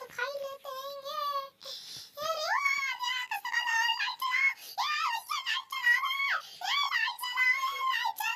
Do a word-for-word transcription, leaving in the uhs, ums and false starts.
तो खाई लेते हैं। अरे